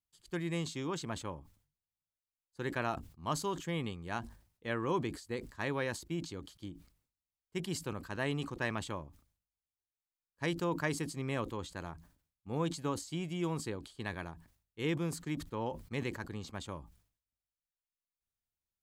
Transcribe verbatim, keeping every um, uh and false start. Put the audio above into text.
聞き取り練習をしましょう。それからマッスルトレーニングやエアロビクスで会話やスピーチを聞き、テキストの課題に答えましょう。回答解説に目を通したら、もう一度 シーディー 音声を聞きながら英文スクリプトを目で確認しましょう。